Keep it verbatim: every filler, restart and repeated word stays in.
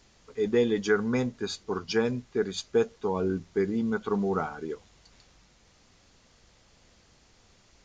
ed è leggermente sporgente rispetto al perimetro murario.